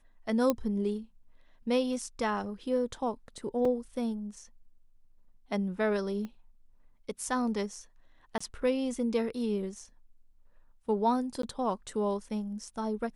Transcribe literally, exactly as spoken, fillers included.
and openly mayest thou here talk to all things. And verily, it soundeth as praise in their ears, for one to talk to all things directly.